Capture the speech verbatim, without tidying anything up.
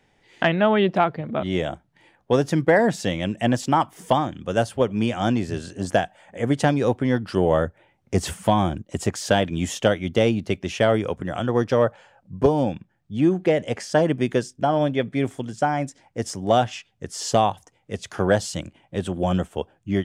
I know what you're talking about. Yeah. Well, it's embarrassing, and, and it's not fun, but that's what MeUndies is, is that every time you open your drawer, it's fun. It's exciting. You start your day, you take the shower, you open your underwear drawer, boom. You get excited because not only do you have beautiful designs, it's lush, it's soft, it's caressing, it's wonderful. You're